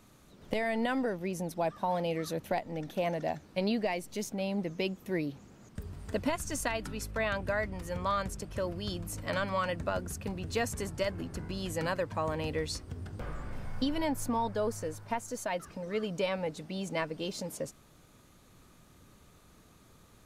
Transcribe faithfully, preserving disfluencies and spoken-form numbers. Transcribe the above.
There are a number of reasons why pollinators are threatened in Canada, and you guys just named a big three. The pesticides we spray on gardens and lawns to kill weeds and unwanted bugs can be just as deadly to bees and other pollinators. Even in small doses, pesticides can really damage a bee's navigation system.